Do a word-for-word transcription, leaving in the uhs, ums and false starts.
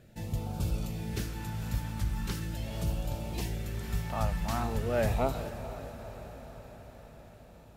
Out of a mile away, huh?